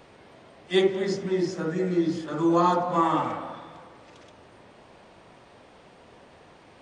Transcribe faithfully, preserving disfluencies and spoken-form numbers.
એકવીસમી સદીની શરૂઆતમાં